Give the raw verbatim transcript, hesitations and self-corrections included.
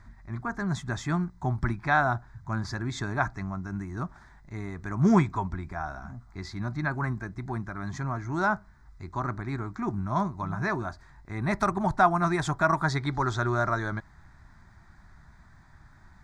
en el cual está en una situación complicada con el servicio de gas, tengo entendido, eh, pero muy complicada, que si no tiene algún tipo de intervención o ayuda, eh, corre peligro el club, ¿no? Con las deudas. Eh, Néstor, ¿cómo está? Buenos días, Oscar Rojas y equipo, lo saluda de Radio M.